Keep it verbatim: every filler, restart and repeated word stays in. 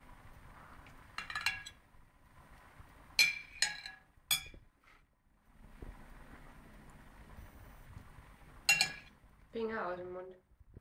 Finger aus dem Mund.